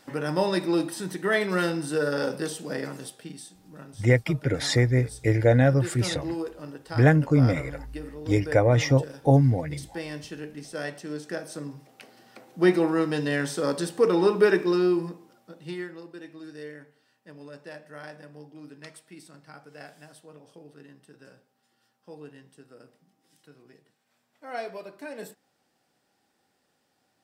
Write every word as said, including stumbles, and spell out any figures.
But I'm only glued since the grain runs uh, this way on this piece. De aquí procede el ganado frisón, blanco y negro, y el caballo homónimo. Wiggle room in there, so I'll just put a little bit of glue here, a little bit of glue there, and we'll let that dry. Then we'll glue the next piece on top of that, and that's what'll hold it into the hold it into the to the lid. All right, well, the kind of